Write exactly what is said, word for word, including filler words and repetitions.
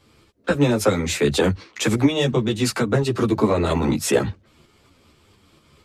Pewnie na całym świecie. Czy w gminie Pobiedziska będzie produkowana amunicja?